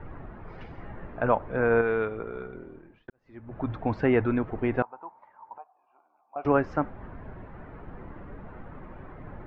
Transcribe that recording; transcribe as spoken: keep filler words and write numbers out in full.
Alors, euh, je ne sais pas si j'ai beaucoup de conseils à donner aux propriétaires de bateaux. En fait, moi j'aurais simple.